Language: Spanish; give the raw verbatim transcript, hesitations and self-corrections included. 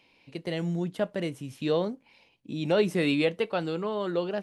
Hay que tener mucha precisión y no, y se divierte cuando uno logra